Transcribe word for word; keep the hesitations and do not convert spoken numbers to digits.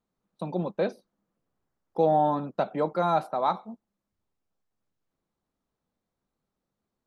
son como tés, con tapioca hasta abajo.